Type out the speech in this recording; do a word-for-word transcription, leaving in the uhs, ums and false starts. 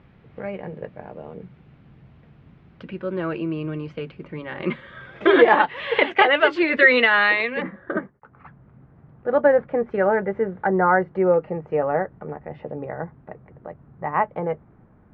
right under the brow bone. Do people know what you mean when you say two three nine? Yeah. It's kind of a two three nine. Little bit of concealer. This is a NARS Duo concealer. I'm not going to show the mirror, but like that. And it